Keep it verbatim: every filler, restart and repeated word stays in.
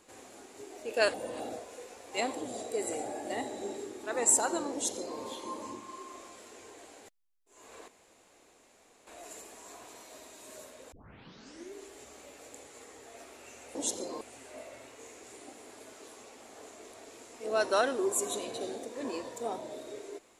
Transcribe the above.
Fica dentro, quer dizer, né? Atravessada no bisturi. Eu adoro luzes, gente, é muito bonito, ó.